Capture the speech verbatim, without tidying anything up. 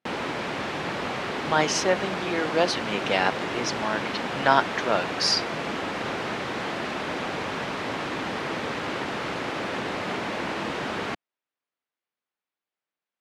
My seven-year resume gap is marked not drugs.